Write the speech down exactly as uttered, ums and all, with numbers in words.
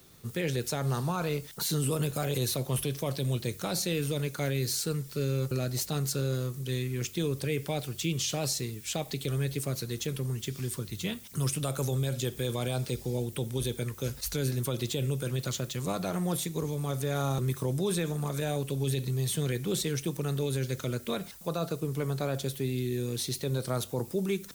Pești, Țarna Mare, sunt zone care s-au construit foarte multe case, zone care sunt la distanță de, eu știu, trei, patru, cinci, șase, șapte kilometri față de centrul municipiului Fălticeni. Nu știu dacă vom merge pe variante cu autobuze, pentru că străzile din Fălticeni nu permit așa ceva, dar în mod sigur vom avea microbuze, vom avea autobuze de dimensiuni reduse, eu știu, până în douăzeci de călători, odată cu implementarea acestui sistem de transport public.